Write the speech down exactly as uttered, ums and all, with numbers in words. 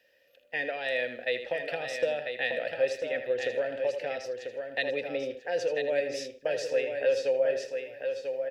And I am a podcaster, and I, and I host the Emperors of Rome podcast. And with me, as always, mostly, as always, as always.